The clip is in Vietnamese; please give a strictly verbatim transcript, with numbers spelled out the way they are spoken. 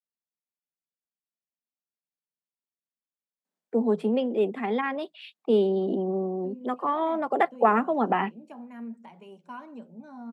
Từ Hồ Chí Minh đến Thái Lan ấy, thì Ừm, nó có nó có đắt quá không hả bạn? điểm trong năm, tại vì có những, ơ